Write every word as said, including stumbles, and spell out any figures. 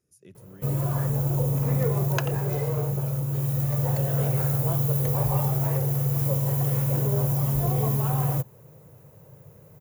It's, it's really.